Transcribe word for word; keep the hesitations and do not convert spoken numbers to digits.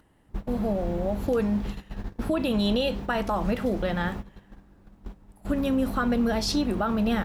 โอ้โหคุณพูดอย่างนี้นี่ไปต่อไม่ถูกเลยนะคุณยังมีความเป็นมืออาชีพอยู่บ้างไหมเนี่ย